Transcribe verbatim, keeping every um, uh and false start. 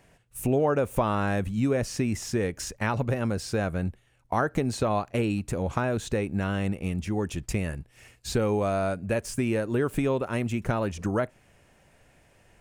Florida five, U S C six, Alabama seven, Arkansas eight, Ohio State nine, and Georgia ten. So uh, that's the uh, Learfield I M G College direct